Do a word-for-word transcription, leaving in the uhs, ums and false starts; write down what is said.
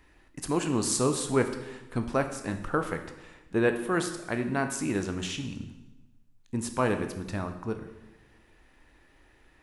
Its motion was so swift, complex, and perfect that at first I did not see it as a machine, in spite of its metallic glitter.